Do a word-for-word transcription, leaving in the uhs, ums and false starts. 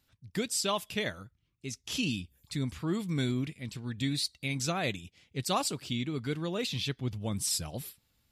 Good self-care is key to improve mood and to reduce anxiety. It's also key to a good relationship with oneself